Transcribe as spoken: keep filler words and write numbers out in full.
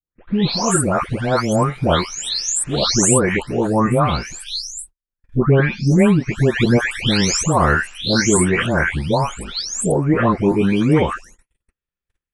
It's hard enough to have one's health swept away before one dies. But then, you know you could take the next train of cars and go to your house in Boston, or your uncle in New York.